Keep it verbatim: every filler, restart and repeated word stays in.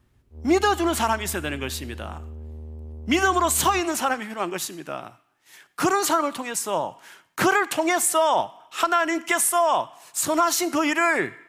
믿어주는 사람이 있어야 되는 것입니다. 믿음으로 서 있는 사람이 필요한 것입니다. 그런 사람을 통해서, 그를 통해서 하나님께서 선하신 그 일을